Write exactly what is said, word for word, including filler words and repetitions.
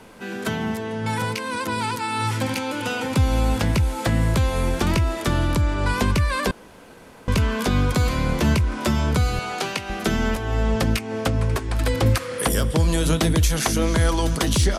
Я помню тот вечер, шумел у причала.